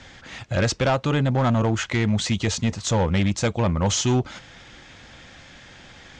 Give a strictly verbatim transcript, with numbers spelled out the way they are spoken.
Respirátory nebo nanoroušky musí těsnit co nejvíce kolem nosu.